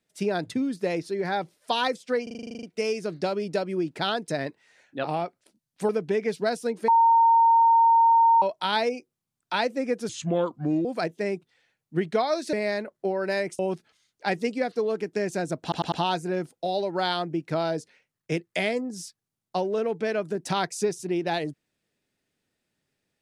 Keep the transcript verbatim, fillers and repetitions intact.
T on Tuesday. So you have five straight days of W W E content yep. uh, for the biggest wrestling fan. So I, I think it's a smart move. I think regardless of fan or an N X T, both, I think you have to look at this as a positive all around because it ends a little bit of the toxicity that is